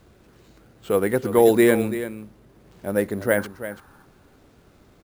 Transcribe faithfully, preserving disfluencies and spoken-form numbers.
So they get the gold in, and they can transfer.